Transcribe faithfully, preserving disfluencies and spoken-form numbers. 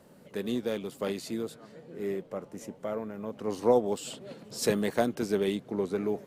detenida y los fallecidos eh, participaron en otros robos semejantes de vehículos de lujo.